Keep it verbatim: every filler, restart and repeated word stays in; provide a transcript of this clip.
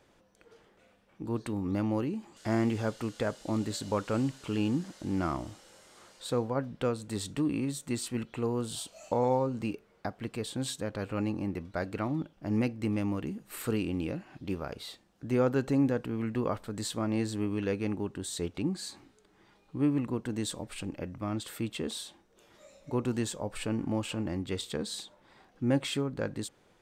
Go to memory and you have to tap on this button clean now. So what does this do is this will close all the applications that are running in the background and make the memory free in your device. The other thing that we will do after this one is we will again go to settings. We will go to this option advanced features, go to this option motion and gestures. Make sure that this